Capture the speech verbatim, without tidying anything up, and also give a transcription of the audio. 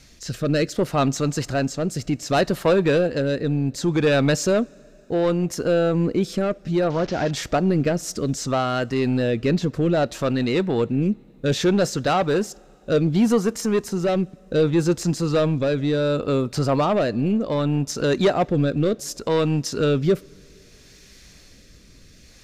von der Expo Farm zwanzig dreiundzwanzig, die zweite Folge äh, im Zuge der Messe. Und ähm, ich habe hier heute einen spannenden Gast, und zwar den äh, Gentje Polat von den E-Booten. Äh, schön, dass du da bist. Ähm, wieso sitzen wir zusammen? Äh, wir sitzen zusammen, weil wir äh, zusammen arbeiten und äh, ihr Apomap nutzt und äh, wir